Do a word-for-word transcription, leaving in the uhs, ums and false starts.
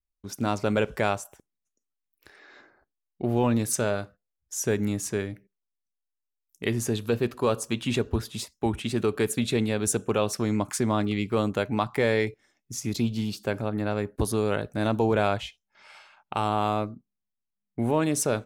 s názvem Rapcast. Uvolni se, sedni si. Jestli seš ve fitku a cvičíš a pouštíš, pouštíš si to ke cvičení, aby se podal svůj maximální výkon, tak makej. Jestli řídíš, tak hlavně dávej pozor, ať nenabouráš. A uvolni se.